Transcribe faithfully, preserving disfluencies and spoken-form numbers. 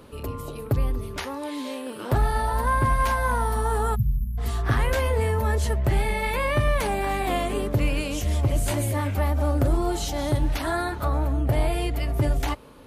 If you really want me, oh, I really want you, baby. This is our revolution. Come on, baby, feel like